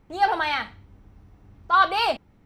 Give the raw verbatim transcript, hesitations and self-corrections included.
เงียบทำไมอ่ะตอบดิ